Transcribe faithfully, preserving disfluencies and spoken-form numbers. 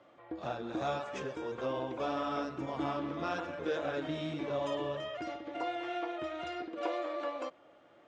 الحق که خداوند محمد به علی داد.